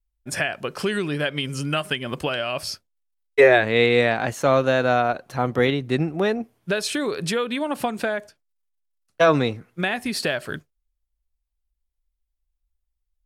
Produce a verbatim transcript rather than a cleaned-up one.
hat, but clearly that means nothing in the playoffs. Yeah, yeah, yeah. I saw that uh, Tom Brady didn't win. That's true. Joe, do you want a fun fact? Tell me. Matthew Stafford